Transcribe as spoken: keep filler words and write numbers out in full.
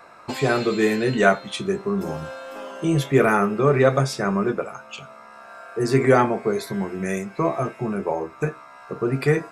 gonfiando bene gli apici dei polmoni. Inspirando riabbassiamo le braccia. Eseguiamo questo movimento alcune volte, dopodiché